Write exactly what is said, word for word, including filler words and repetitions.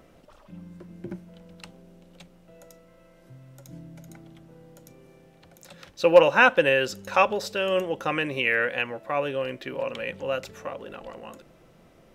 So what'll happen is cobblestone will come in here, and we're probably going to automate. Well, that's probably not where I want it.